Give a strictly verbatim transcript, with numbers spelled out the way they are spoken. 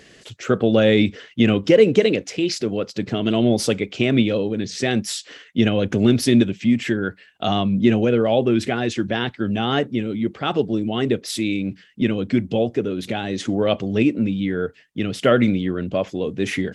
triple A, you know, getting getting a taste of what's to come, and almost like a cameo in a sense, you know, a glimpse into the future. Um, you know, whether all those guys are back or not, you know, you probably wind up seeing, you know, a good bulk of those guys who were up late in the year, you know, starting the year in Buffalo this year.